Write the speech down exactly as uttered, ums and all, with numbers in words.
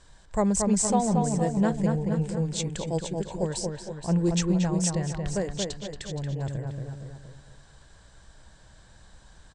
Promise me solemnly that nothing will influence you to alter the course on which we now stand pledged to one another.